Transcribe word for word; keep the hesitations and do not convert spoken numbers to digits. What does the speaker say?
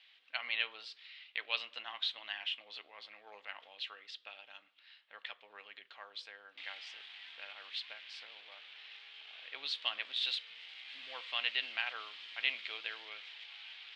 I mean, it was it wasn't the Knoxville Nationals, it wasn't a World of Outlaws race, but um, there were a couple of really good cars there and guys that, that I respect. So uh, uh, it was fun. It was just more fun. It didn't matter. I didn't go there with